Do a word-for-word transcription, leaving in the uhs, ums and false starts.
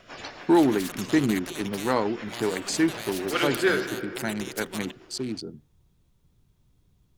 Crawley continued in the role until a suitable replacement could be found at mid-season.